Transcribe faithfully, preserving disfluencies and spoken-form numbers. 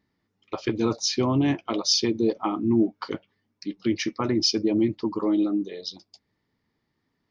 La federazione ha la sede a Nuuk, il principale insediamento groenlandese.